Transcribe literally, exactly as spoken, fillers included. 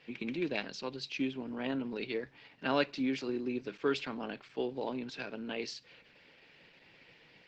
you can do that. So I'll just choose one randomly here. And I like to usually leave the first harmonic full volume so I have a nice